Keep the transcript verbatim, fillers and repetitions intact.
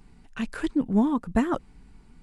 I couldn't walk about.